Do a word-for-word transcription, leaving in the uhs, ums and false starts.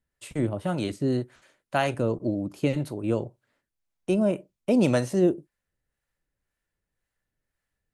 去，好像也是待个五天左右。因为哎，你们是